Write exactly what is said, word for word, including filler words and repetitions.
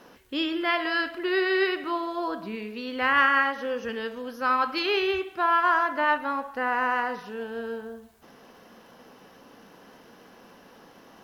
Il est le plus beau du village, je ne vous en dis pas davantage.